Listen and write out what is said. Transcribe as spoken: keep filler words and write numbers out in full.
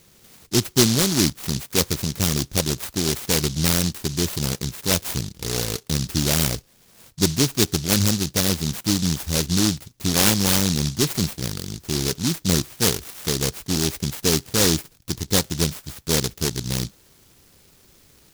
It's been one week since Jefferson County Public Schools started non-traditional instruction, or N T I. The district of one hundred thousand students has moved to online and distance learning through at least May first, so that schools can stay closed to protect against the spread of COVID nineteen.